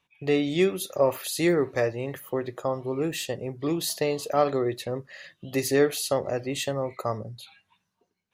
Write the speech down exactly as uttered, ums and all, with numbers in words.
The use of zero-padding for the convolution in Bluestein's algorithm deserves some additional comment.